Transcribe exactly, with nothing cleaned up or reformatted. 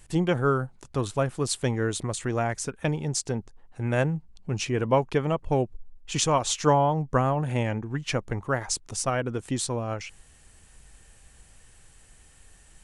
It seemed to her that those lifeless fingers must relax at any instant, and then, when she had about given up hope, she saw a strong, brown hand reach up and grasp the side of the fuselage.